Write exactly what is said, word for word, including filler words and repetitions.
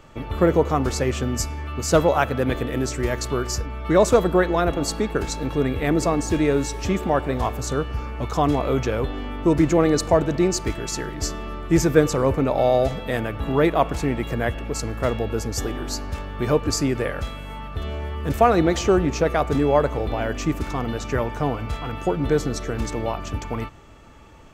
critical conversations with several academic and industry experts. We also have a great lineup of speakers, including Amazon Studios Chief Marketing Officer, Okonwa Ojo, who will be joining as part of the Dean Speaker Series. These events are open to all and a great opportunity to connect with some incredible business leaders. We hope to see you there. And finally, make sure you check out the new article by our Chief Economist, Gerald Cohen, on important business trends to watch in twenty twenty.